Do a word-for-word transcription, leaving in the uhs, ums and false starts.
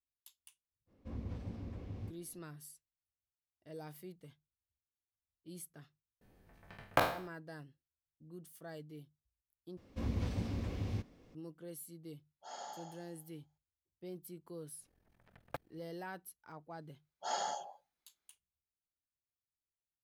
Christmas, Elafite, Easter, Ramadan, Good Friday, Democracy Day, Children's Day, Pentecost, Lelat Akwade.